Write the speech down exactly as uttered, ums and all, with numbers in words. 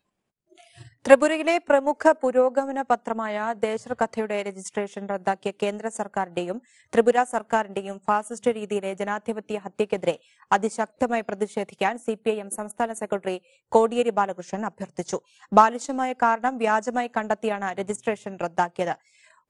ത്രിപുരയിലെ പ്രമുഖ പുരോഗമന പത്രമായ ദേശർ കഥയുടെ രജിസ്ട്രേഷൻ റദ്ദാക്കിയ കേന്ദ്ര സർക്കാരിന്റെയും ത്രിപുര സർക്കാരിന്റെയും ഫാസിസ്റ്റ് രീതിയിലെ ജനാധിപത്യ ഹത്യക്കെതിരെ അതിശക്തമായി പ്രതിഷേധിക്കാൻ സിപിഐഎം സംസ്ഥാന സെക്രട്ടറി കോടിയേരി ബാലകൃഷ്ണൻ അഭ്യർത്ഥിച്ചു. ബാലിശമായ കാരണം വ്യാജമായി കണ്ടെത്തിയാണ് രജിസ്ട്രേഷൻ റദ്ദാക്കിയത്.